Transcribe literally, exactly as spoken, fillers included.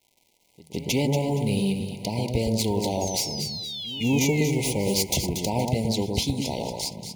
The general name dibenzodioxin usually refers to dibenzopidioxin.